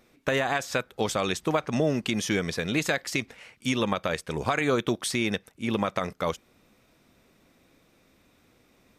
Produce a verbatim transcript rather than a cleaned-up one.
Ässät osallistuvat munkin syömisen lisäksi ilmataisteluharjoituksiin, ilmatankkaus